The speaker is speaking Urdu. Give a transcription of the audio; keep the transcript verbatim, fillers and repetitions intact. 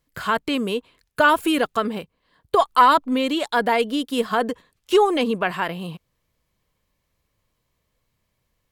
کھاتے میں کافی رقم ہے تو آپ میری ادائیگی کی حد کیوں نہیں بڑھا رہے ہیں؟